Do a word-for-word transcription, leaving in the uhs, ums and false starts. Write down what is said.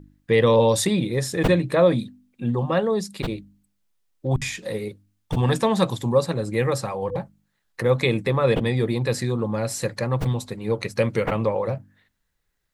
Pero sí, es, es delicado y lo malo es que, ush, eh, como no estamos acostumbrados a las guerras ahora, creo que el tema del Medio Oriente ha sido lo más cercano que hemos tenido, que está empeorando ahora.